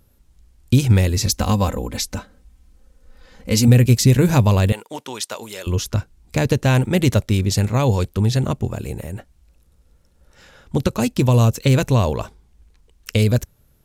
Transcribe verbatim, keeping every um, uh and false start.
ihmeellisestä avaruudesta. Esimerkiksi ryhävalaiden utuista ujellusta käytetään meditatiivisen rauhoittumisen apuvälineenä. Mutta kaikki valaat eivät laula. Eivät